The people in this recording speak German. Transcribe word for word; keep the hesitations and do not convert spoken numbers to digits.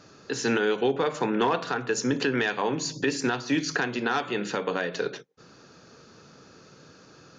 ist in Europa vom Nordrand des Mittelmeerraums bis nach Südskandinavien verbreitet.